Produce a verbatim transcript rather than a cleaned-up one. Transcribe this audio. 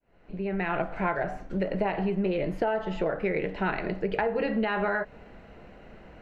the amount of progress th- that he's made in such a short period of time. It's like I would have never